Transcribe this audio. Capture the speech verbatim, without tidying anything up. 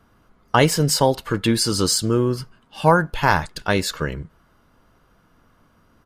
Ice and salt produces a smooth, hard-packed ice cream.